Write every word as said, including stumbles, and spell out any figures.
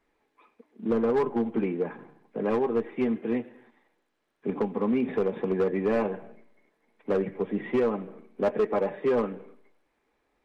la labor cumplida, la labor de siempre, el compromiso, la solidaridad, la disposición, la preparación,